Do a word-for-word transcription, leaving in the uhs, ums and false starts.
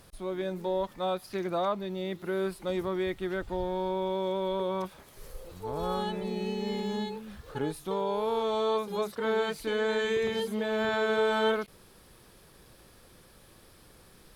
Благословен Бог нас всегда, ныне и присно, и во веки веков. Аминь. Христос воскресе из мертвых.